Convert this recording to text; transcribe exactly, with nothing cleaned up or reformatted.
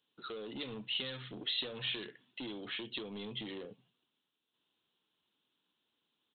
和应天府乡试第五十九名举人。